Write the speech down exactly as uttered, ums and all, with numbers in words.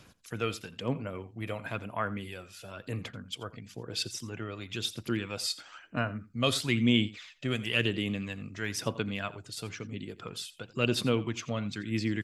For those that don't know, we don't have an army of uh, interns working for us. It's literally just the three of us, um, mostly me doing the editing, and then Dre's helping me out with the social media posts. But let us know which ones are easier to